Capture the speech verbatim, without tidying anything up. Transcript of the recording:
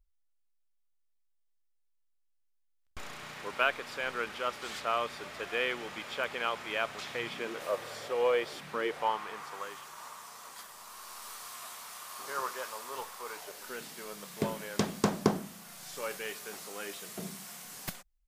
We're back at Sandra and Justin's house, and today we'll be checking out the application of soy spray foam insulation. Here we're getting a little footage of Chris doing the blown-in soy-based insulation.